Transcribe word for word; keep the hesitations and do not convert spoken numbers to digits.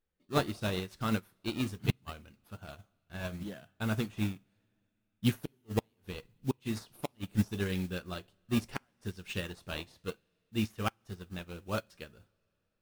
like you say, it's kind of it is a big moment for her. Um, yeah, and I think she, you feel the weight of it, which is funny considering that like these characters have shared a space, but these two actors have never worked together.